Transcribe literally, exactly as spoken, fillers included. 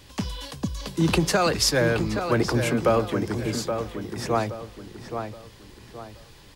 You can tell it's um, can tell when, it's, it um, when it comes from Belgium because it's like, it's like, it's like.